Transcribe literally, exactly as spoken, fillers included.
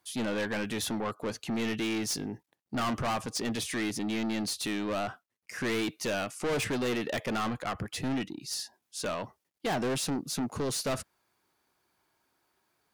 you know, they're going to do some work with communities and nonprofits, industries, and unions to uh, create uh, forest-related economic opportunities. So, yeah, there's some, some cool stuff.